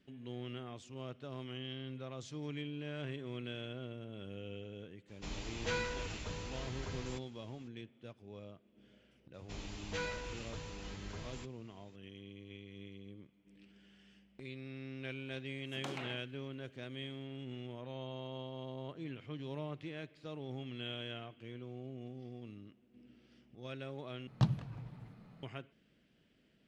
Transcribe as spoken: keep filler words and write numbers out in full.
يغضون أصواتهم عند رسول الله أولئك الذين امتحن الله قلوبهم للتقوى لهم مغفرة وأجر عظيم. إن الذين ينادونك من وراء الحجرات أكثرهم لا يعقلون ولو أن حتى